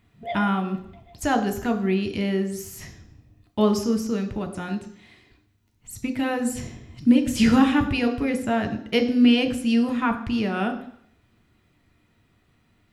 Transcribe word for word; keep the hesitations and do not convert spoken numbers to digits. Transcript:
Um, self-discovery is also so important. It's because it makes you a happier person. It makes you happier